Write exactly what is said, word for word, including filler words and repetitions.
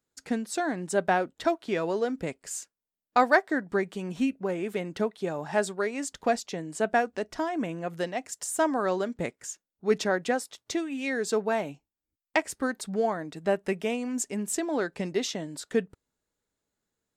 concerns about Tokyo Olympics. A record-breaking heat wave in Tokyo has raised questions about the timing of the next Summer Olympics, which are just two years away. Experts warned that the Games in similar conditions could